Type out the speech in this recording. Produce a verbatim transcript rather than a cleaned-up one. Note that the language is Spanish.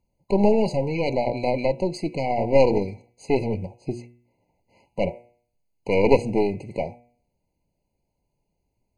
¿Cómo vemos, amiga? La, la, la tóxica verde. Sí, esa misma. Sí, sí. Bueno, te deberías sentir identificado.